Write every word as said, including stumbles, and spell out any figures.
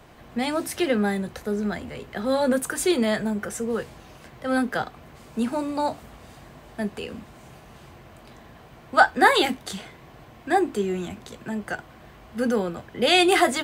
面をつける前の佇まいがいい。ああ懐かしいね。なんかすごい。でもなんか日本のなんていうわなんやっけなんていうんやっけなんか武道の礼に始